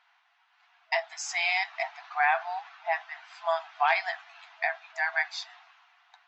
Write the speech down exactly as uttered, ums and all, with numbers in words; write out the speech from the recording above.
and the sand and the gravel have been flung violently in every direction.